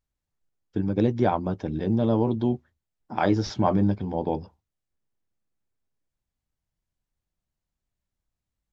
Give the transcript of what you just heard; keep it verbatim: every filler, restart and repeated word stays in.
في المجالات دي عامة، لأن أنا برضو عايز أسمع منك الموضوع ده.